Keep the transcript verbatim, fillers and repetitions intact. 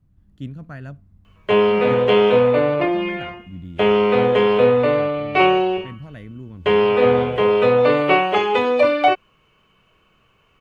กินเข้าไปแล้วก็ไม่หลับอยู่ดีเป็นเพราะอะไรไม่รู้มัน